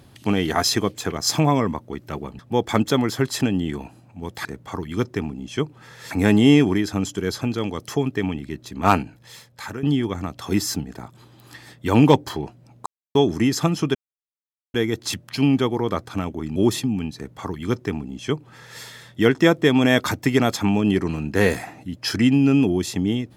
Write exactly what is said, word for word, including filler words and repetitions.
분의 야식업체가 상황을 맡고 있다고 합니다. 뭐 밤잠을 설치는 이유 뭐 다 바로 이것 때문이죠. 당연히 우리 선수들의 선정과 투혼 때문이겠지만 다른 이유가 하나 더 있습니다. 영거푸 또 우리 선수들에게 집중적으로 나타나고 있는 오심 문제 바로 이것 때문이죠. 열대야 때문에 가뜩이나 잠 못 이루는데 이 줄 있는 오심이